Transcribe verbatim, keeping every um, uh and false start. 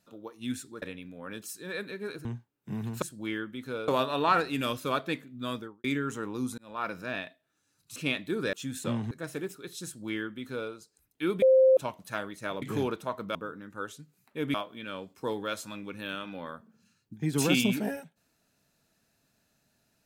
what use with it anymore. And it's, it, it, it's, mm-hmm. it's weird because so a, a lot of, you know, so I think, you know, the readers are losing a lot of that. You can't do that. You so, mm-hmm. like I said, it's it's just weird because it would be cool to talk to Tyrese Halliburton. It'd be cool to talk about Burton in person. It would be about, you know, pro wrestling with him or. He's a T. wrestling fan?